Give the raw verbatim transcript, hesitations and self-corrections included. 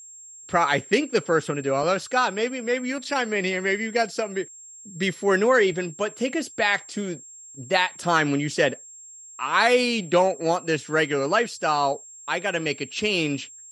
pro- I think the first one to do, although Scott, maybe, maybe you'll chime in here. Maybe you got something be- before Nora even, but take us back to that time when you said, I don't want this regular lifestyle. I got to make a change.